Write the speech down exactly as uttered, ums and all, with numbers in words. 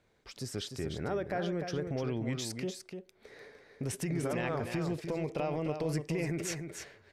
почти същите имена. Да кажем, да човек може логически да стигне с някакъв извод, то му трябва на този клиент.